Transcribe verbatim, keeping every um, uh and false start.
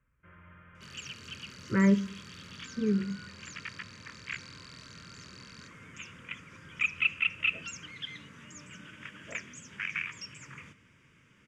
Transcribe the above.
Mas... Hum.